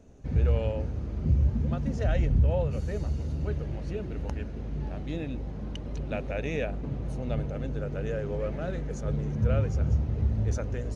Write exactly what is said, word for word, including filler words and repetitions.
Pero matices hay en todos los temas, por supuesto, como siempre, porque también el, la tarea, fundamentalmente la tarea de gobernar, es administrar esas, esas tensiones.